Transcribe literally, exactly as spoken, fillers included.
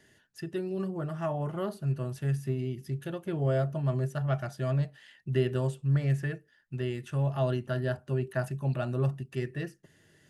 Sí tengo unos buenos ahorros, entonces sí, sí creo que voy a tomarme esas vacaciones de dos meses. De hecho, ahorita ya estoy casi comprando los tiquetes.